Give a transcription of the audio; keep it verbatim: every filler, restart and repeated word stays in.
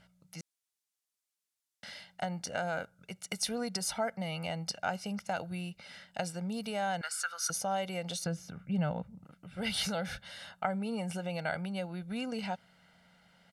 And uh, it's it's really disheartening. And I think that we, as the media and as civil society, and just as, you know, regular Armenians living in Armenia, we really have